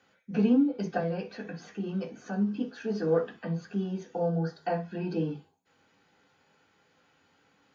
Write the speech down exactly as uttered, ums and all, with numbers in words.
Green is director of skiing at Sun Peaks Resort and skis almost every day.